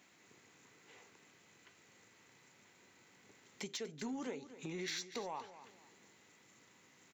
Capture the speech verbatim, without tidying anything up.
Ты че дурой или что?